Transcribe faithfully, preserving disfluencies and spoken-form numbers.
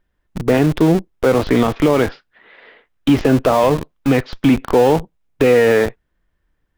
ven tú, pero sin las flores. Y sentado me explicó de